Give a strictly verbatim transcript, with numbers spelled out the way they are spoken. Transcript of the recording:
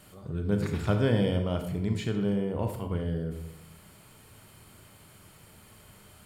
באמת, אחד המאפיינים של עופרה